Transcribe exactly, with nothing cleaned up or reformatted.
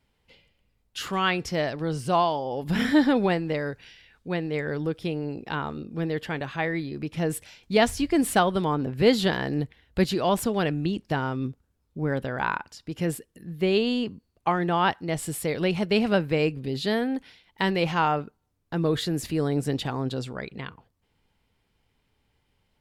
trying to resolve when they're when they're looking, um, when they're trying to hire you. Because yes, you can sell them on the vision, but you also want to meet them where they're at, because they are not necessarily, they have a vague vision and they have emotions, feelings, and challenges right now.